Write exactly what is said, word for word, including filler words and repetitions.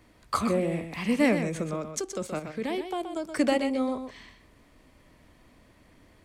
これあれだよね、そのちょっとさフライパンの下りの